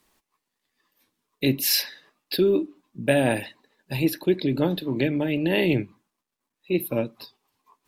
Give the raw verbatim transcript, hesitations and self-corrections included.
It's too bad that he's quickly going to forget my name, he thought.